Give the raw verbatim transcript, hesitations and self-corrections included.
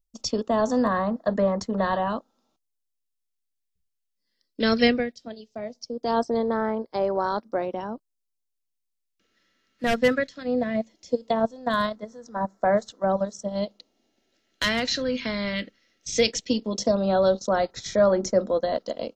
two thousand nine, A Bantu Not Out. November twenty-first, two thousand nine, A Wild Braid Out. November twenty-ninth, two thousand nine, this is my first roller set. I actually had six people tell me I looked like Shirley Temple that day.